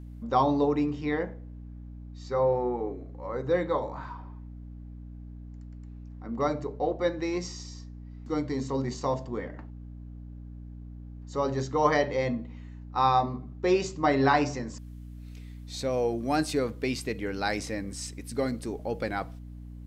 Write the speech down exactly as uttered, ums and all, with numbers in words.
downloading here. So uh, there you go. I'm going to open this. I'm going to install this software. So I'll just go ahead and um, paste my license. So once you have pasted your license, it's going to open up